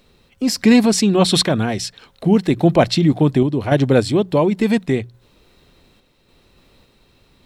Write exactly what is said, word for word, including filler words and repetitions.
Inscreva-se em nossos canais, curta e compartilhe o conteúdo Rádio Brasil Atual e T V T.